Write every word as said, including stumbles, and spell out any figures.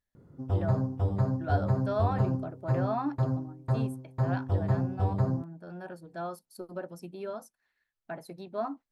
Lo, lo adoptó, lo incorporó y como decís, está logrando un montón de resultados súper positivos para su equipo.